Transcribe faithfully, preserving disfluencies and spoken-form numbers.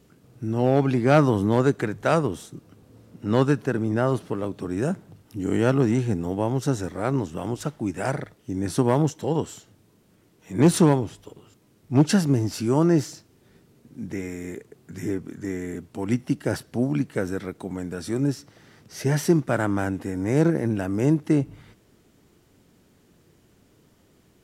No obligados, no decretados, no determinados por la autoridad. Yo ya lo dije, no vamos a cerrarnos, vamos a cuidar. Y en eso vamos todos, en eso vamos todos. Muchas menciones de, de, de políticas públicas, de recomendaciones, se hacen para mantener en la mente